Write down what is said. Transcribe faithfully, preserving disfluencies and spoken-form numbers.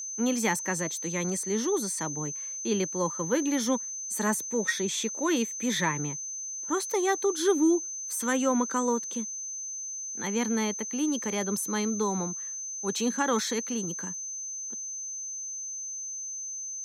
Нельзя сказать, что я не слежу за собой или плохо выгляжу с распухшей щекой и в пижаме. Просто я тут живу в своем околотке. Наверное, эта клиника рядом с моим домом очень хорошая клиника.